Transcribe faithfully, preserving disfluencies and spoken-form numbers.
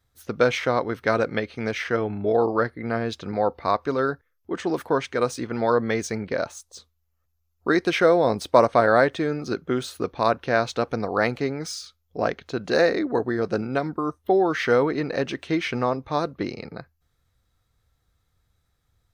It's the best shot we've got at making this show more recognized and more popular, which will of course get us even more amazing guests. Rate the show on Spotify or iTunes, it boosts the podcast up in the rankings, like today, where we are the number four show in education on Podbean.